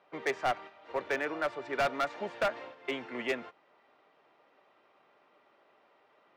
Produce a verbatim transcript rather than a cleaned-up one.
Empezar por tener una sociedad más justa e incluyente.